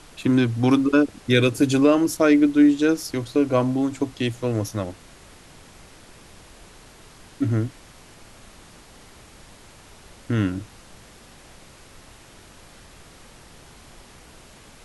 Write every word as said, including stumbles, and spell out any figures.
Şimdi burada yaratıcılığa mı saygı duyacağız yoksa Gumball'ın çok keyifli olmasına mı? Hı hı. Hmm.